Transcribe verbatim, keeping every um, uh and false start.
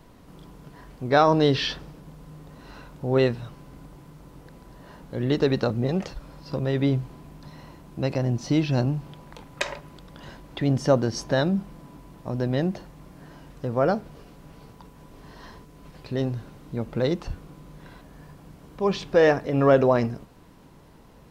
Garnish with a little bit of mint, so maybe make an incision to insert the stem of the mint. Et voilà. Clean your plate. Poached pear in red wine.